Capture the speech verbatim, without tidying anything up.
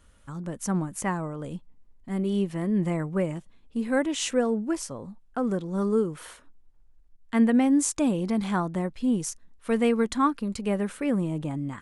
but somewhat sourly, and even therewith he heard a shrill whistle a little aloof. And the men stayed and held their peace, for they were talking together freely again now.